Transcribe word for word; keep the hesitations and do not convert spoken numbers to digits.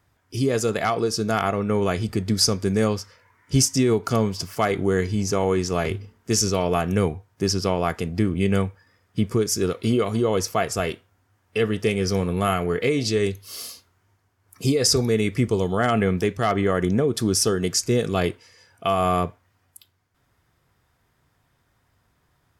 he has other outlets or not, I don't know, like he could do something else. He still comes to fight where he's always like, this is all I know. This is all I can do. You know, he puts it, he, he always fights like everything is on the line, where A J, he has so many people around him. They probably already know to a certain extent, like, uh,